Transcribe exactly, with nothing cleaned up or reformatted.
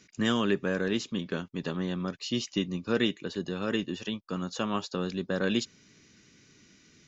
Neoliberalismiga, mida meie marksistid ning haritlased ja haridusringkonnad samastavad liberalismiga.